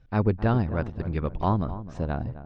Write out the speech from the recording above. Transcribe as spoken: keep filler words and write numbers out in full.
I would die rather than give up Alma, said I.